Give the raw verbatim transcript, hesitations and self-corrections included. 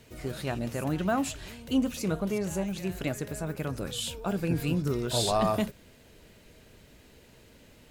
que realmente eram irmãos, ainda por cima com dez anos de diferença. Eu pensava que eram dois. Ora, bem-vindos. Olá.